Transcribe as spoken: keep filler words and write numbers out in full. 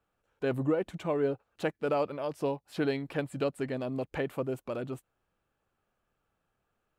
They have a great tutorial, check that out, and also shilling Kenzie Dots again. I'm not paid for this, but I just